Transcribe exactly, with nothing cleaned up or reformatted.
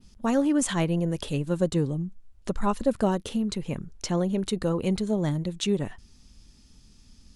While he was hiding in the cave of Adullam, the prophet of God came to him, telling him to go into the land of Judah.